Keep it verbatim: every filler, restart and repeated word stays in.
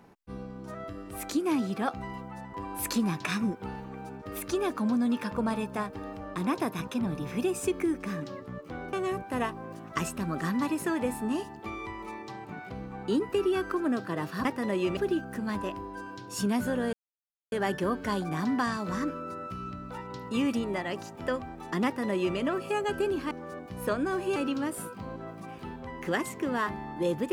好きな色、好きな家具、好きな小物に囲まれたあなただけのリフレッシュ空間があったら明日も頑張れそうですね。インテリア小物からファータの夢フリックまで品揃えは業界ナンバーワン。ユーリンならきっとあなたの夢のお部屋が手に入る、そんなお部屋あります。詳しくはウェブで